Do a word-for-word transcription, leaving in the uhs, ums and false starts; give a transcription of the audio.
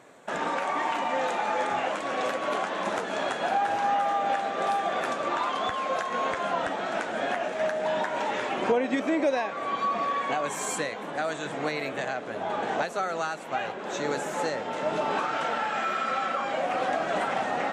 What did you think of that? That was sick. That was just waiting to happen. I saw her last fight. She was sick.